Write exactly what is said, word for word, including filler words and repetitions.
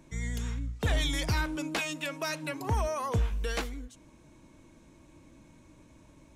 Lately I've been thinking about them whole days.